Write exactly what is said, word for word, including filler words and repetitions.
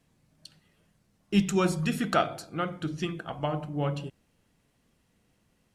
It was difficult not to think about what he